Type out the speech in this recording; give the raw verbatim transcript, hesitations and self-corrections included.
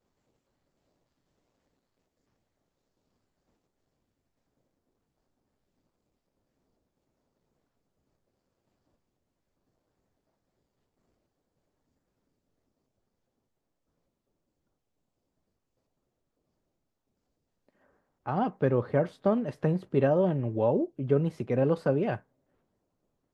Ah, pero Hearthstone está inspirado en WoW. Yo ni siquiera lo sabía.